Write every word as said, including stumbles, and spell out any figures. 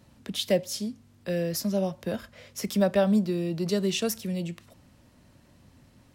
petit à petit, euh, sans avoir peur. Ce qui m'a permis de, de dire des choses qui venaient du